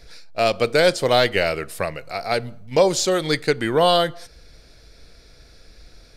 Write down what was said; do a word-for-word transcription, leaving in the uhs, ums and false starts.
Uh, but that's what I gathered from it. I, I most certainly could be wrong.